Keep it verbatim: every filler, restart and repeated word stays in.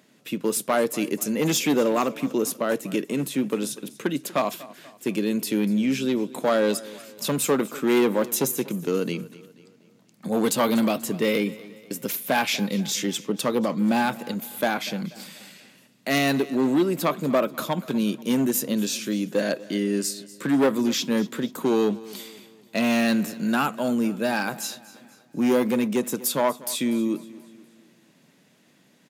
people aspire to, it's an industry that a lot of people aspire to get into, but it's, it's pretty tough to get into and usually requires some sort of creative, artistic ability. What we're talking about today is the fashion industry. So we're talking about math and fashion. And we're really talking about a company in this industry that is pretty revolutionary, pretty cool. And not only that, we are going to get to talk to